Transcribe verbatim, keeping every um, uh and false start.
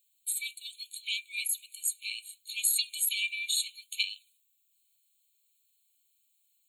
Frequently collaborates with his wife, Christine Designer Sugarcane.